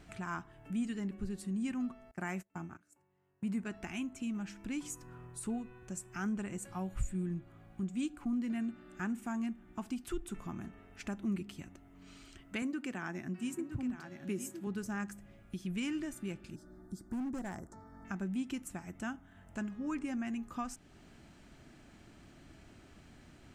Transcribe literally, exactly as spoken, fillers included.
klar, wie du deine Positionierung greifbar machst, wie du über dein Thema sprichst, so dass andere es auch fühlen und wie Kundinnen anfangen, auf dich zuzukommen, statt umgekehrt. Wenn du gerade an diesem Punkt bist, wo du sagst, ich will das wirklich, ich bin bereit, aber wie geht's weiter, dann hol dir meinen kostenlosen